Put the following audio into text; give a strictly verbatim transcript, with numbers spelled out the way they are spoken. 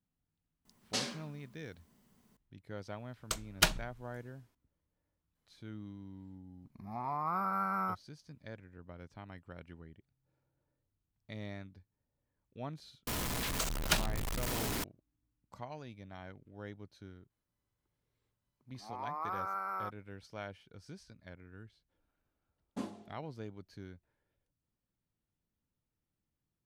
Fortunately, it did. Because I went from being a staff writer to assistant editor by the time I graduated. And once my fellow colleague and I were able to be selected as editor slash assistant editors, I was able to